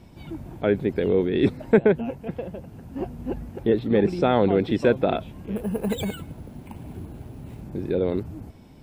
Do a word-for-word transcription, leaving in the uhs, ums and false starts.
I don't think they will be. Yeah, she made a sound when she said that. There's the other one.